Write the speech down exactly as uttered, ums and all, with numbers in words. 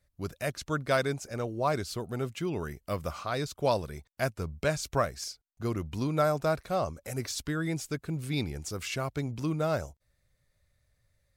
with expert guidance and a wide assortment of jewelry of the highest quality at the best price. Go to Blue Nile dot com and experience the convenience of shopping Blue Nile.